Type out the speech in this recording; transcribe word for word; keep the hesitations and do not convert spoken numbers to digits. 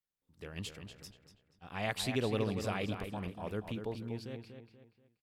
their instrument. I actually get a little anxiety performing other people's music